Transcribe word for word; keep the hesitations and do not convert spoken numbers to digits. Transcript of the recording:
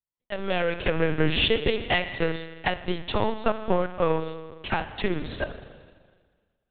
American River Shipping Access at the Tulsa Port of Catoosa.